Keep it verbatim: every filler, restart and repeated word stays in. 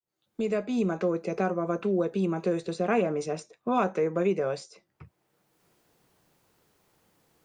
Mida piimatootjad arvavad uue piimatööstuse rajamisest, vaata juba videost.